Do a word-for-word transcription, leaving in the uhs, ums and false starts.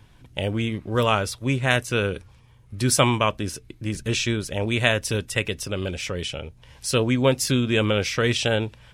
And we realized we had to do something about these these issues, and we had to take it to the administration. So we went to the administration